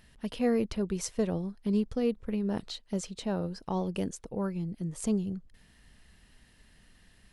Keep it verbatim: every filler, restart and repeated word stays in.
I carried Toby's fiddle, and he played pretty much as he chose, all against the organ and the singing.